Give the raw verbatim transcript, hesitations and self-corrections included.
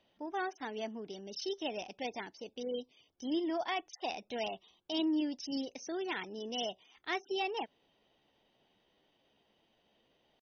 ပူးပေါင်းဆောင်ရွက်မှုတွေမရှိခဲ့တဲ့အတွက်ကြောင့်ဖြစ်ပြီးဒီလိုအပ်ချက်အတွက် အန် ယူ ဂျီ အစိုးရအနေနဲ့အာဆီယံနဲ့